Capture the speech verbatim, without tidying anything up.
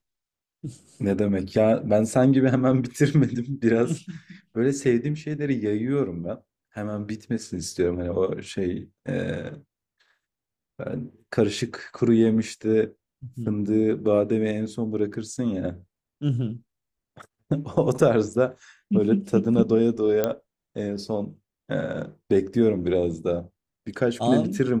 Ne demek ya? Ben sen gibi hemen bitirmedim. Biraz böyle sevdiğim şeyleri yayıyorum ben. Hemen bitmesin istiyorum. Hani o şey e, ben karışık kuru yemişte fındığı, bademi en son bırakırsın ya. O tarzda böyle tadına doya doya en son e, bekliyorum biraz daha. Birkaç güne Abi bitiririm